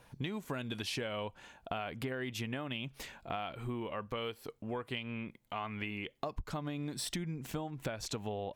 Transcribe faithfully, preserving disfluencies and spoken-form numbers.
new friend of the show, uh, Gary Giannone, uh, who are both working on the upcoming Student Film Festival